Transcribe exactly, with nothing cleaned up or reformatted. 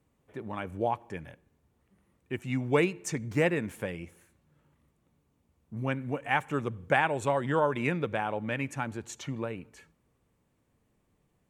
it when I've walked in it. If you wait to get in faith, when after the battles are, you're already in the battle, many times it's too late.